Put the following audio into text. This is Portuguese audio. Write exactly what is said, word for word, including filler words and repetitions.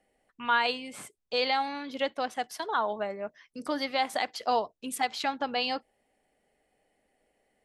Mas ele é um diretor excepcional, velho. Inclusive, Excep- oh, Inception também eu